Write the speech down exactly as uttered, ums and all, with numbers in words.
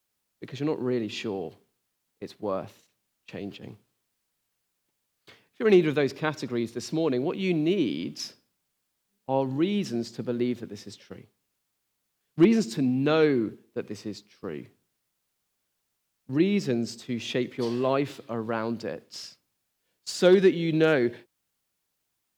because you're not really sure it's worth changing. If you're in either of those categories this morning, what you need are reasons to believe that this is true. Reasons to know that this is true. Reasons to shape your life around it so that you know